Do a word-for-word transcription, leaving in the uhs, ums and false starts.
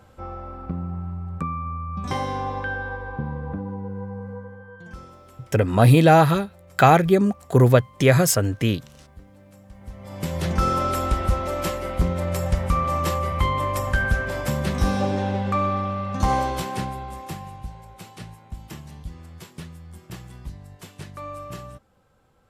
अत्र महिलाः कार्यं कुर्वत्यः सन्ति।